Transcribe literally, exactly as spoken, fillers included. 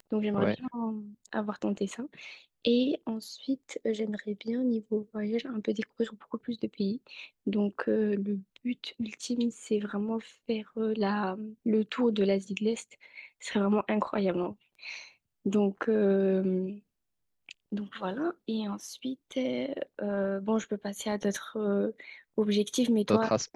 Donc j'aimerais Ouais. bien avoir tenté ça. Et ensuite, euh, j'aimerais bien, niveau voyage, un peu découvrir beaucoup plus de pays. Donc euh, le but ultime, c'est vraiment faire euh, la, le tour de l'Asie de l'Est. C'est vraiment incroyable, hein. Donc, euh, donc voilà. Et ensuite, euh, euh, bon, je peux passer à d'autres euh, objectifs, mais toi, D'autres aspects.